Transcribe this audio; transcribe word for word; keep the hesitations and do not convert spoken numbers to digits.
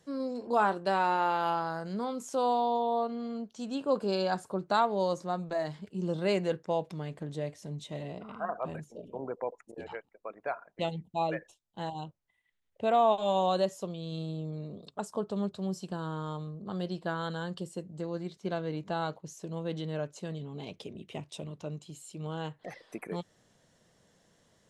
Mhmm, guarda, non so, mhmm, ti dico che ascoltavo s vabbè, il re del pop Michael Jackson, cioè Ah, vabbè, penso quindi comunque pop di una sia certa qualità, sia quindi un beh, cult, eh. Però adesso mi mhmm, ascolto molto musica, mhmm, americana, anche se devo dirti la verità, queste nuove generazioni non è che mi piacciono tantissimo, eh. eh, ti credo.